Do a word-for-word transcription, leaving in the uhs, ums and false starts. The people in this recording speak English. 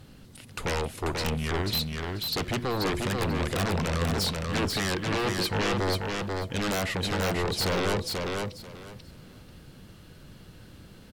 twelve, fourteen years. years. So people were so thinking, people like, I don't want to own this European, Europe is horrible, horrible, international schedule, et cetera, et cetera.